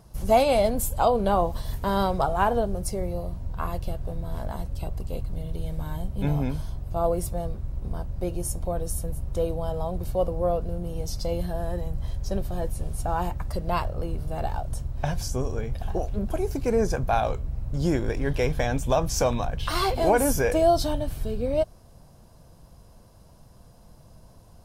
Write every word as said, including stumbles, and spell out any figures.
Vans, oh no. Um, a lot of the material I kept in mind. I kept the gay community in mind. You know, mm-hmm. I've always been my biggest supporter since day one, long before the world knew me as J Hud and Jennifer Hudson. So I, I could not leave that out. Absolutely. Yeah. Well, what do you think it is about you that your gay fans love so much? I am what is it? Still trying to figure it